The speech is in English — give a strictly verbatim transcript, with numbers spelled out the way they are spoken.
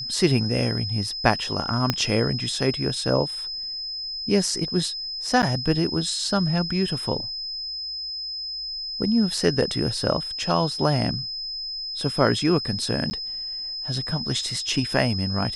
sitting there in his bachelor armchair, and you say to yourself, yes, it was sad, but it was somehow beautiful. When you have said that to yourself, Charles Lamb, so far as you are concerned, has accomplished his chief aim in writing